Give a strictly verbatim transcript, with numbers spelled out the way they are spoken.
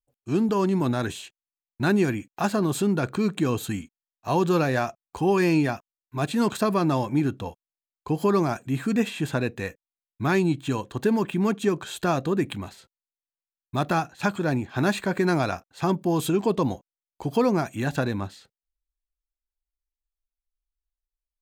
運動にもなるし、何より朝の澄んだ空気を吸い、青空や公園や街の草花を見ると、心がリフレッシュされて、毎日をとても気持ちよくスタートできます。また、桜に話しかけながら散歩をすることも心が癒されます。